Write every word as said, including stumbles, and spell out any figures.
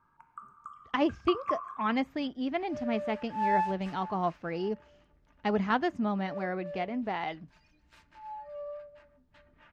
I think, honestly, even into my second year of living alcohol-free, I would have this moment where I would get in bed